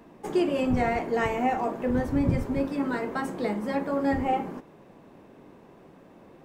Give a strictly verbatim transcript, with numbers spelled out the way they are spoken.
इसकी रेंज आया लाया है ऑप्टिमस में, जिसमें कि हमारे पास क्लेंजर टोनर है,